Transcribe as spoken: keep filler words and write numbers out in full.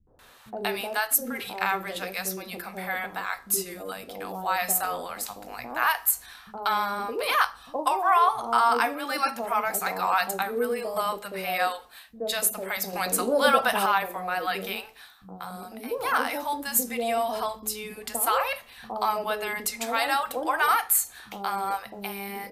I mean, that's pretty average, I guess, when you compare it back to, like, you know, Y S L or something like that. Um, but yeah, overall, uh, I really like the products I got. I really love the payout. Just the price point's a little bit high for my liking. Um, and yeah, I hope this video helped you decide on whether to try it out or not. Um, and